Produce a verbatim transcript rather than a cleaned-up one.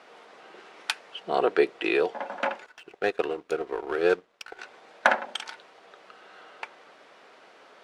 It's not a big deal. Just make a little bit of a rib.